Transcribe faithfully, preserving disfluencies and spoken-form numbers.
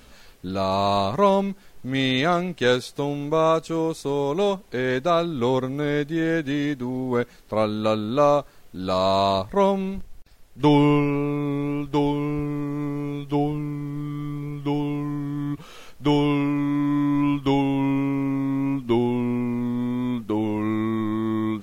La rom mi han chiesto un bacio solo ed allor ne diedi due, trallalla, la rom. Dul, dul, dul, dul, dul, dul, dul, dul.